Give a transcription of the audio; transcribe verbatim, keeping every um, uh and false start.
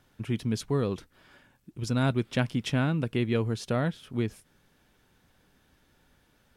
entry to Miss World. It was an ad with Jackie Chan that gave Yo her start with